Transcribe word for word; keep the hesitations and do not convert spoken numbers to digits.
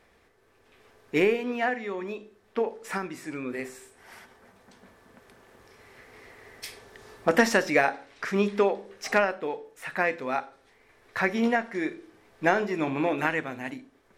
永遠にあるようにと賛美するのです。私たちが国と力と栄とは限りなく汝のものなればなり、